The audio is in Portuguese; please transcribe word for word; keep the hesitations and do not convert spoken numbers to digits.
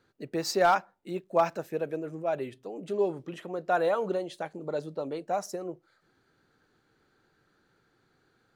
I P C A e quarta-feira vendas no varejo. Então, de novo, política monetária é um grande destaque no Brasil também, está sendo